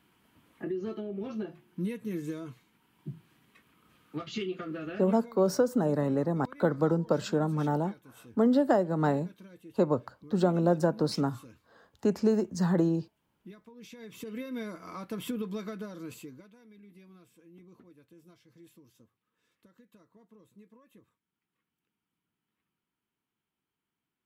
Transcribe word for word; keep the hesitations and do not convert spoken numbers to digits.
А без этого можно? Нет, nельзя. Вообще никогда, да? तेवढा कसच नाही राहिले रे. कडबडून परशुराम म्हणाला, म्हणजे काय ग माये, हे बघ तू जंगलात जातोस ना, तिथली झाडी Я получаю все время отовсюду благодарности. Годами люди у нас не выходят из наших ресурсов. Так и так, вопрос не против?